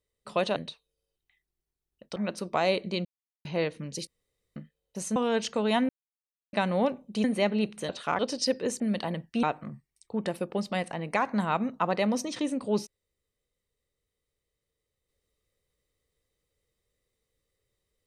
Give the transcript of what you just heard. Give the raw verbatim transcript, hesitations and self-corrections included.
Kräuter tragen dazu bei, denen helfen, sich zu Das sind Koriander, Oregano, die sehr beliebt sind. Der dritte Tipp ist mit einem Biergarten. Gut, dafür muss man jetzt einen Garten haben, aber der muss nicht riesengroß sein.